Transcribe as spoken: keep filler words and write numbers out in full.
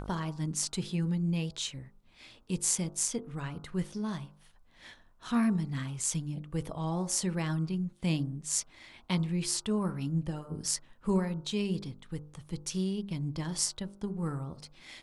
violence to human nature. It sets it right with life, harmonizing it with all surrounding things and restoring those who are jaded with the fatigue and dust of the world